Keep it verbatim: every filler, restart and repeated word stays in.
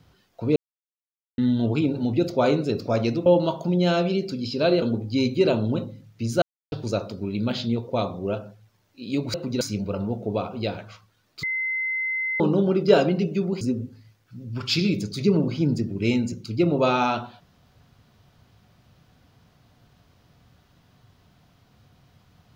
kubera mu byo twahinze twagiye dupaho makumyabiri tugishyira hariya ngo byegeranywe bizabasha kuzatugurira imashini yo kwagura yo kugira simbura amaboko yacu. No muri bya bindi by'ubuhinzi buciriritse tujye mu buhinzi burenze, tujye mu ba